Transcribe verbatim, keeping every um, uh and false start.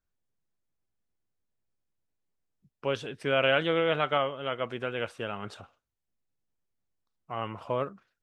Pues Ciudad Real yo creo que es la, ca- la capital de Castilla-La Mancha. A lo mejor.